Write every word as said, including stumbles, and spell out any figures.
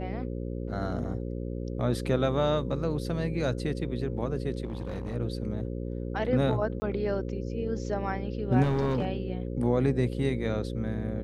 है ना। हाँ, और इसके अलावा मतलब उस समय की अच्छी अच्छी पिक्चर, बहुत अच्छी अच्छी पिक्चर आई थी यार उस समय। अरे तुमने बहुत बढ़िया होती थी उस जमाने की, तुमने बात वो तो क्या ही है। वो वाली देखी है क्या उसमें?